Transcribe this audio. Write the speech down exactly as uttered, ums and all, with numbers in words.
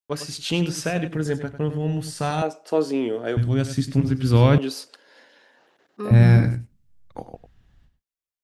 Tô assistindo série, por exemplo, é quando eu vou almoçar sozinho. Aí eu vou e assisto uns episódios. Uhum. É...